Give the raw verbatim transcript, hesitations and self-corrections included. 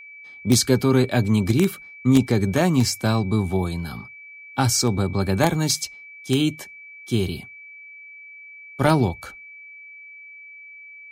без которой Огнегриф никогда не стал бы воином. Особая благодарность Кейт Керри. Пролог.